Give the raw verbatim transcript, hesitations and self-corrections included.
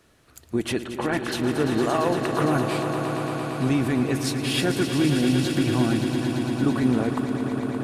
which it cracks with a loud crunch, leaving its shattered remains behind, looking like